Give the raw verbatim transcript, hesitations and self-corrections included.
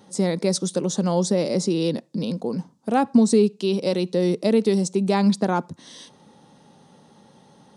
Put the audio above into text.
Siinä keskustelussa nousee esiin niin kuin rap-musiikki, erity- erityisesti gangsterrap.